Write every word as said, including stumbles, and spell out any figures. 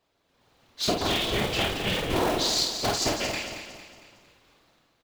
Something you can't be more specific.